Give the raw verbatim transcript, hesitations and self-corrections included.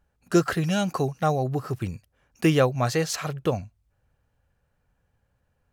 गोख्रैनो आंखौ नावआव बोखोफिन, दैयाव मासे शार्क दं।